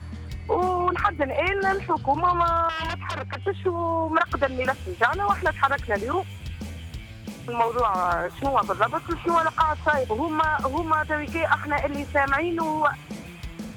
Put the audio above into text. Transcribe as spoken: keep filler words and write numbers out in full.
ولحد الآن الحكومة ما تحركتش ومرقدة الملف نتاعنا، واحنا تحركنا اليوم. الموضوع شنو بالضبط وشنو اللي قاعد صاير؟ هما هما تويكي احنا اللي سامعين و